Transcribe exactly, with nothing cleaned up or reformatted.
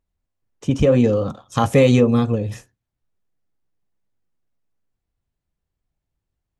ที่เที่ยวเยอะอะคาเฟ่เยอะมากเลย